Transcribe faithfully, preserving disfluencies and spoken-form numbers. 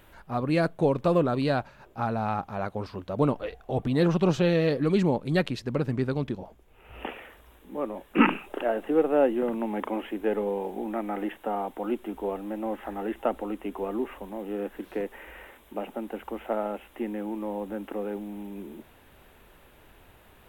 habría cortado la vía a la, a la consulta. Bueno, eh, ¿opináis vosotros eh, lo mismo? Iñaki, si te parece, empiezo contigo. Bueno, a decir verdad, yo no me considero un analista político, al menos analista político al uso, ¿no? Quiero decir que bastantes cosas tiene uno dentro de un